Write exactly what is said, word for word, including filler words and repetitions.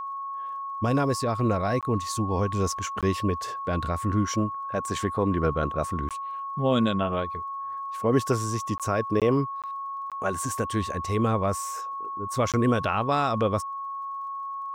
Mein Name ist Joachim Nareike und ich suche heute das Gespräch mit Bernd Raffelhüschen. Herzlich willkommen, lieber Bernd Raffelhüschen. Moin, Herr Nareike. Ich freue mich, dass Sie sich die Zeit nehmen, weil es ist natürlich ein Thema, was zwar schon immer da war, aber was